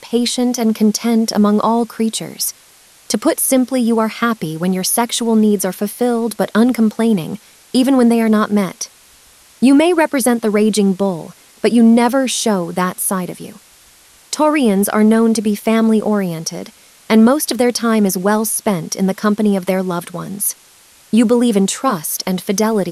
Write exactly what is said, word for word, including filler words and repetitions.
patient and content among all creatures. To put simply, you are happy when your sexual needs are fulfilled but uncomplaining, even when they are not met. You may represent the raging bull, but you never show that side of you. Taurians are known to be family-oriented, and most of their time is well spent in the company of their loved ones. You believe in trust and fidelity.